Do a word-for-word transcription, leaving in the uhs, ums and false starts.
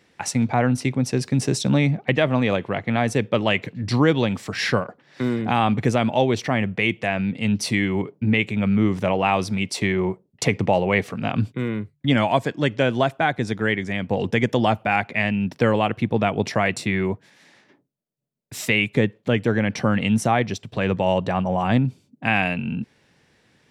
passing pattern sequences consistently. I definitely like recognize it, but like dribbling for sure. Mm. Um, because I'm always trying to bait them into making a move that allows me to take the ball away from them. Mm. You know, off it, like the left back is a great example. They get the left back, and there are a lot of people that will try to fake it, like they're going to turn inside just to play the ball down the line. And